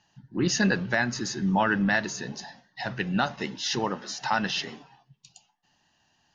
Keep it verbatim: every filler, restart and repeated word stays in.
Recent advances in modern medicine have been nothing short of astonishing.